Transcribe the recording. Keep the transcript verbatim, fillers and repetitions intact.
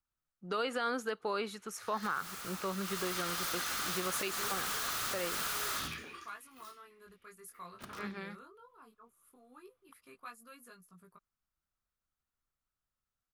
Dois anos depois de tu se formar. Em torno de dois anos depois de vocês se formar. Peraí. Quase um ano ainda depois da escola trabalhando. Uhum. Aí eu fui e fiquei quase dois anos. Então foi quase...